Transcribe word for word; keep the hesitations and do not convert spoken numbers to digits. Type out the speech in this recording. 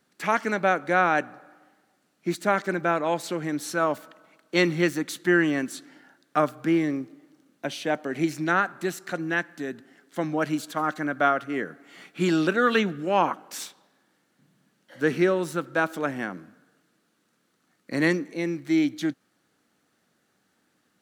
talking about God, he's talking about also himself in his experience of being a shepherd. He's not disconnected from what he's talking about here. He literally walked the hills of Bethlehem. And in, in the